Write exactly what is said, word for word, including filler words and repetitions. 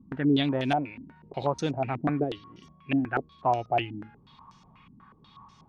จะมีอย่างใดนั้นขอเชิญท่านรับฟังได้ในอันดับต่อไป